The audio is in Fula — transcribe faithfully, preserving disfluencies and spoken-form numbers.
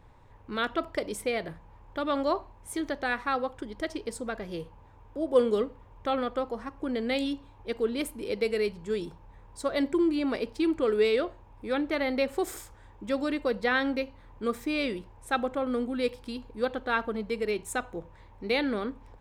ma tob kadi seeɗa toɓa ngo siltata ha waktuji tati e subaka he ɓuuɓol ngol tolnoto ko hakkunde nayi e ko lesɗi e degré ji joyi so en tunggima e cimtol weeyo yontere nde fof jogori ko jangde no feewi sabatol no nguleyki ki yottata ko ni degré ji sappo nden noon